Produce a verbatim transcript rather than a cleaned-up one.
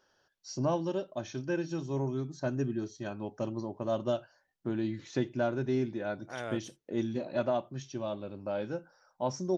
Sınavları aşırı derece zor oluyordu. Sen de biliyorsun yani notlarımız o kadar da böyle yükseklerde değildi yani kırk beş Evet. elli ya da altmış civarlarındaydı. Aslında